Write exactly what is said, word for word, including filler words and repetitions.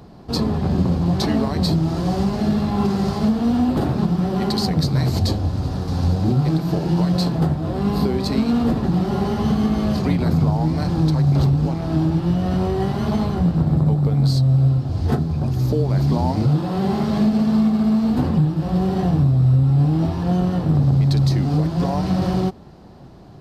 Two right, into six left, into four right, thirty, three left long, tightens one, opens, four left long, into two right long,